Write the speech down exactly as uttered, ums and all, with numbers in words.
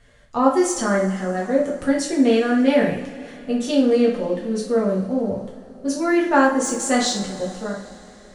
All this time, however, the prince remained unmarried, and King Leopold, who was growing old, was worried about the succession to the throne.